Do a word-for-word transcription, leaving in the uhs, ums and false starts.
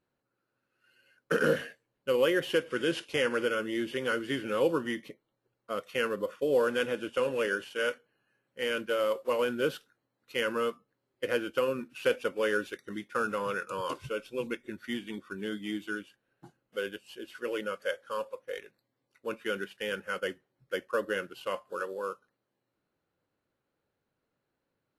The layer set for this camera that I'm using, I was using an overview ca uh, camera before, and that has its own layer set. And uh, while in this camera, it has its own sets of layers that can be turned on and off. So it's a little bit confusing for new users, but it's, it's really not that complicated once you understand how they, they program the software to work.